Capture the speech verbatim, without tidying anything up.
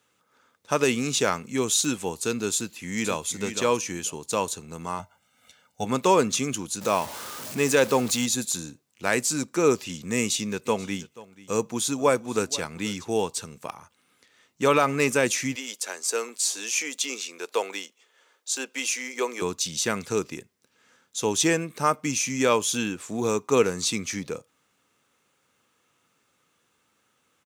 它的影响又是否真的是体育老师的教学所造成的吗？我们都很清楚知道，内在动机是指来自个体内心的动力，而不是外部的奖励或惩罚。要让内在驱力产生持续进行的动力，是必须拥有几项特点。首先，它必须要是符合个人兴趣的。